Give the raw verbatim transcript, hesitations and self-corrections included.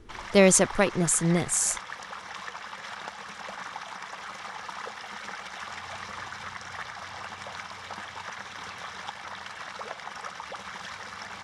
There is a brightness in this.